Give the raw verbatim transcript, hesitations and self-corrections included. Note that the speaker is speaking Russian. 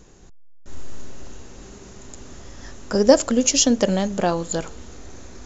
когда включишь интернет браузер